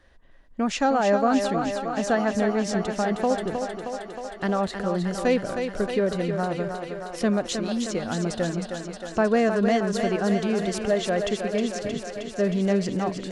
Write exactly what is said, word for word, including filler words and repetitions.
Nor shall I of answering it, as I have no reason to find fault with it. An article in his favour procured him, however, so much the easier, I must own, by way of amends for the undue displeasure I took against him, though he knows it not.